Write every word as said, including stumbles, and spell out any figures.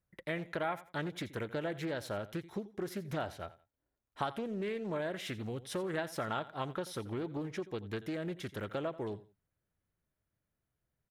And craft आनी चित्रकला जी आसा ती खूब प्रसिध्द आसा. हातूंत मेन म्हळ्यार शिगमोत्सव ह्या सणाक आमकां सगळ्यो गोंयच्यो पद्दती आनी चित्रकला पळोवपाक